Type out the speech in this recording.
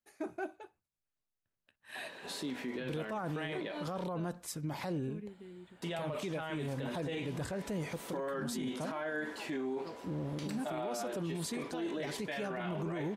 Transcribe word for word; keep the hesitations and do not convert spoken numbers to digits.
بريطانيا غرمت محل كان كذا فيه محل إذا دخلته يحط لك موسيقى وفي وسط الموسيقى يعطيك إياه بالمقلوب